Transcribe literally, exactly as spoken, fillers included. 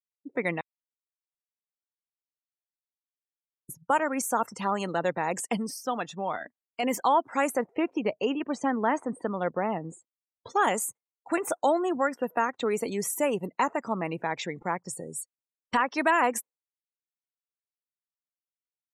Figure no. Buttery soft Italian leather bags, and so much more. And is all priced at fifty to eighty percent less than similar brands. Plus, Quince only works with factories that use safe and ethical manufacturing practices. Pack your bags